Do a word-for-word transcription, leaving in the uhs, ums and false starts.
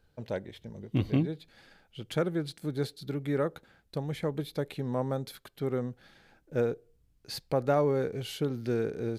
tak, jeśli mogę mhm. powiedzieć, że czerwiec dwudziesty drugi rok to musiał być taki moment, w którym spadały szyldy